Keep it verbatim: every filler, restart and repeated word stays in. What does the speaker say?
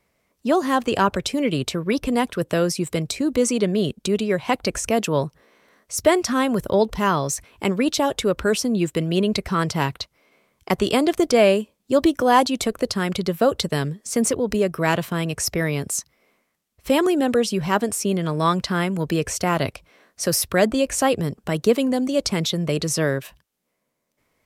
You'll have the opportunity to reconnect with those you've been too busy to meet due to your hectic schedule. Spend time with old pals and reach out to a person you've been meaning to contact. At the end of the day, you'll be glad you took the time to devote to them since it will be a gratifying experience. Family members you haven't seen in a long time will be ecstatic, so spread the excitement by giving them the attention they deserve.